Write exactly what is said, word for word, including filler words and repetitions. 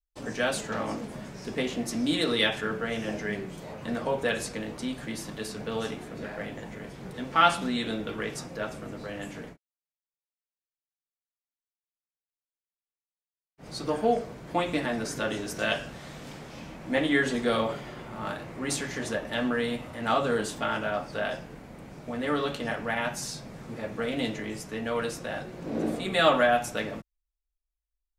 progesterone to patients immediately after a brain injury in the hope that it's going to decrease the disability from the brain injury and possibly even the rates of death from the brain injury. So the whole point behind the study is that many years ago, uh, researchers at Emory and others found out that when they were looking at rats who had brain injuries, they noticed that the female rats that got